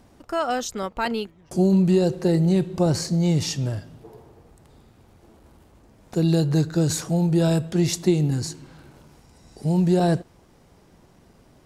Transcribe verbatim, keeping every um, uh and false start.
Kë është në panik. Humbjet e një pasnjëshme të L D K-s, humbja e Prishtinës, humbja e